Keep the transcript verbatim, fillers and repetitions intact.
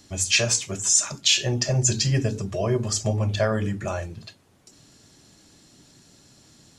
his chest with such intensity that the boy was momentarily blinded.